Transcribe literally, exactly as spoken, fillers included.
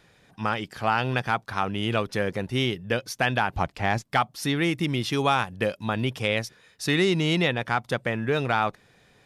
มาอีกครั้งนะครับคราวนี้เราเจอกันที่ The Standard Podcast กับซีรีส์ที่มีชื่อว่า The Money Case ซีรีส์นี้เนี่ยนะครับจะเป็นเรื่องราว